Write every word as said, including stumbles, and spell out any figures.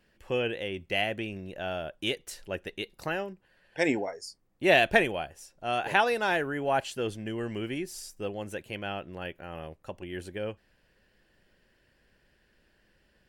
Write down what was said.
put a dabbing uh, It, like the It clown. Pennywise. Yeah, Pennywise. Uh, yeah. Hallie and I rewatched those newer movies, the ones that came out in, like, I don't know, a couple years ago.